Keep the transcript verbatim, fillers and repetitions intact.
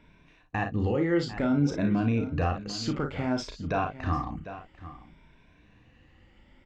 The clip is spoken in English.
at lawyers guns and money dot supercast dot com.